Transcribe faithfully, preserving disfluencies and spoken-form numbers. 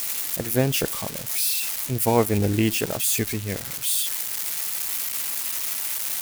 adventure comics involving a legion of superheroes.